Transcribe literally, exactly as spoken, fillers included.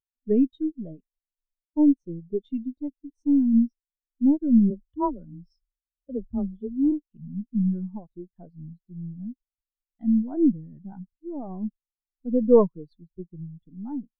Rachel Lake fancied that she detected signs not only of tolerance, but of positive liking in her haughty cousin's demeanour, and wondered, after all, whether Dorcas was beginning to like